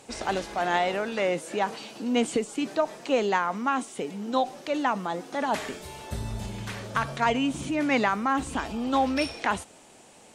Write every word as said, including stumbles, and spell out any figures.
A los panaderos le decía, necesito que la amase, no que la maltrate. Acarícieme la masa, no me castigue.